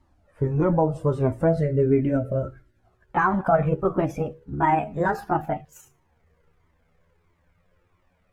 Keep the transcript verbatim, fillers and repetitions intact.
Fingerbobs was referenced in the video of a town called Hypocrisy by Lost Prophets.